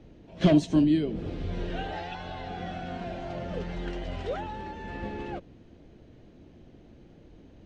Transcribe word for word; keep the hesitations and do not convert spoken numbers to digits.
comes from you.